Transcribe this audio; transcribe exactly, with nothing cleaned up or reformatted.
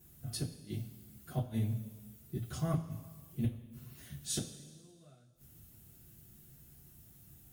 Timothy, calling it common, you know. So